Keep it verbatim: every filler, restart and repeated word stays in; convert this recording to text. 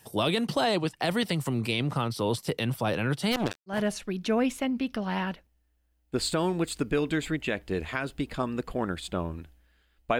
Plug and play with everything from game consoles to in-flight entertainment. Let us rejoice and be glad. The stone which the builders rejected has become the cornerstone. By